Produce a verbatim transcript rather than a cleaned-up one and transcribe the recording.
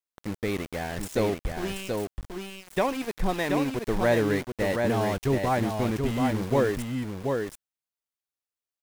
faded, guys. So please, so please, don't even come at me with the rhetoric that no, Joe Biden's going to be even worse.